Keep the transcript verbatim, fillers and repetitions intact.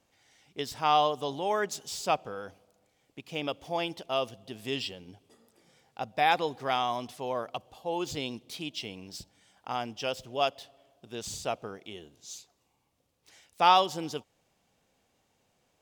is how the Lord's Supper became a point of division, a battleground for opposing teachings on just what this supper is. Thousands of